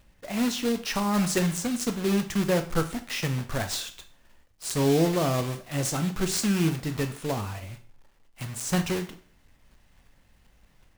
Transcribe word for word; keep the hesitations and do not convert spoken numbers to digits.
As your charms insensibly to their perfection pressed, so love as unperceived did fly, and centered